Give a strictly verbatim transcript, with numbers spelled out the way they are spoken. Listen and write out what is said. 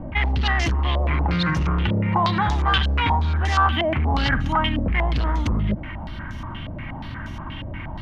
espejo, como una sombra de cuerpo entero.